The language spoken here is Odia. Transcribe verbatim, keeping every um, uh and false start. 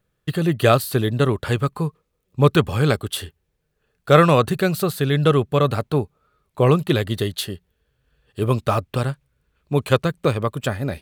ଆଜିକାଲି ଗ୍ୟାସ୍ ସିଲିଣ୍ଡର ଉଠାଇବାକୁ ମୋତେ ଭୟ ଲାଗୁଛି, କାରଣ ଅଧିକାଂଶ ସିଲିଣ୍ଡର ଉପର ଧାତୁ କଳଙ୍କି ଲାଗିଯାଇଛି, ଏବଂ ତା' ଦ୍ୱାରା ମୁଁ କ୍ଷତାକ୍ତ ହେବାକୁ ଚାହେଁ ନାହିଁ।